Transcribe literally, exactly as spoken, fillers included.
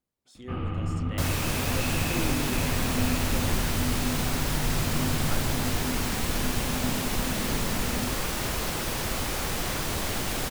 here with us today.